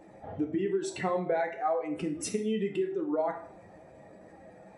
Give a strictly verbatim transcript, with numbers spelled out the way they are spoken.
The Beavers come back out and continue to give the Rock